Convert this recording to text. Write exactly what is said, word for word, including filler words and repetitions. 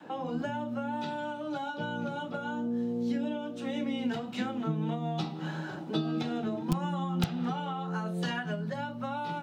Oh lover, lover, lover, you don't treat me no good no more.